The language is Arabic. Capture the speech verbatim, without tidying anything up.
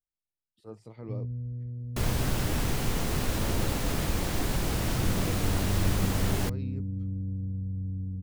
مسلسل حلو قوي. اتفرجت على قريب